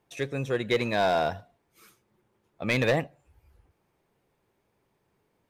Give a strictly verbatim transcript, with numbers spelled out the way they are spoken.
Strickland's already getting a a main event.